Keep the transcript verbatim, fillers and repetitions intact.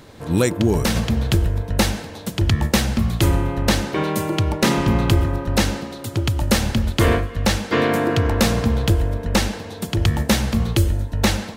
Lakewood.